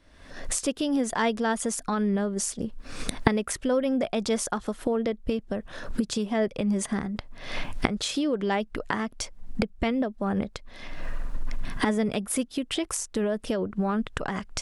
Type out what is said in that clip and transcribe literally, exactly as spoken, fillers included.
sticking his eyeglasses on nervously, and exploring the edges of a folded paper which he held in his hand. And she would like to act, depend upon it. As an executrix, Dorothea would want to act.